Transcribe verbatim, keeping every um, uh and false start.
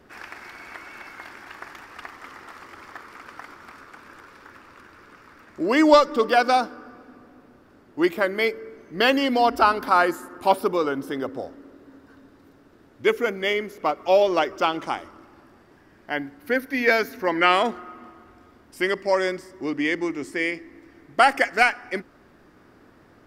We work together, we can make many more Zhang Kais possible in Singapore. Different names, but all like Zhang Kai. And fifty years from now, Singaporeans will be able to say, back at that